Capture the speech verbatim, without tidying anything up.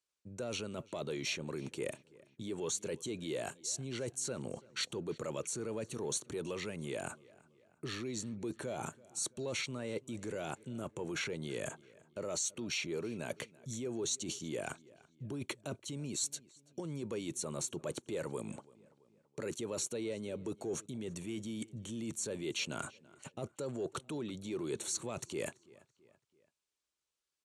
Даже на падающем рынке. Его стратегия – снижать цену, чтобы провоцировать рост предложения. Жизнь быка – сплошная игра на повышение. Растущий рынок – его стихия. Бык – оптимист, он не боится наступать первым. Противостояние быков и медведей длится вечно. От того, кто лидирует в схватке,